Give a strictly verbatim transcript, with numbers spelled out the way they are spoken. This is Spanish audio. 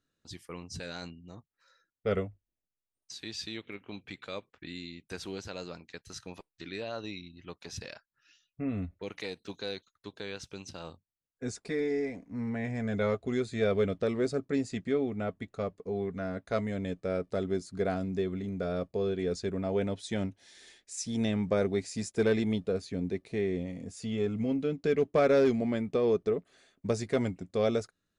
si fuera un sedán, ¿no? Claro. Sí, sí, yo creo que un pickup y te subes a las banquetas con facilidad y lo que sea. Hmm. Porque tú qué, tú qué habías pensado. Es que me generaba curiosidad. Bueno, tal vez al principio una pickup o una camioneta tal vez grande, blindada, podría ser una buena opción. Sin embargo, existe la limitación de que si el mundo entero para de un momento a otro, básicamente todas las